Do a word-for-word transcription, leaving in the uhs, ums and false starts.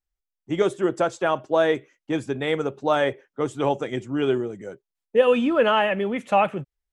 He goes through a touchdown play, gives the name of the play, goes through the whole thing. It's really, really good. Yeah, well, you and I, I mean, we've talked with